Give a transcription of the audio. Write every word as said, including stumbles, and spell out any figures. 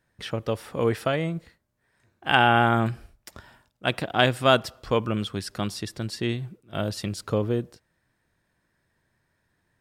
sort of horrifying. Uh, like I've had problems with consistency uh, since COVID.